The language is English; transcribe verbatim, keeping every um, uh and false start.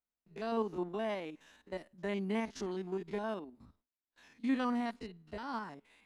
go the way that they naturally would go. You don't have to die